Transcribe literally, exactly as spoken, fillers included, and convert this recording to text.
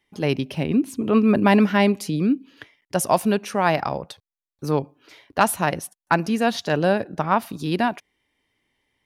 Lady Canes, mit, mit meinem Heimteam, das offene Tryout. So, das heißt, an dieser Stelle darf jeder